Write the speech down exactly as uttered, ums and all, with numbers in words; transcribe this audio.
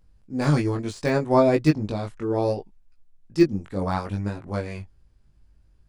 Now you understand why I didn't, after all, didn't go out in that way.